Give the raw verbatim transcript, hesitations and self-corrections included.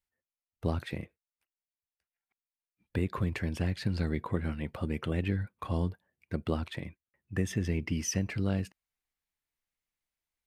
Blockchain. Bitcoin transactions are recorded on a public ledger called the blockchain. This is a decentralized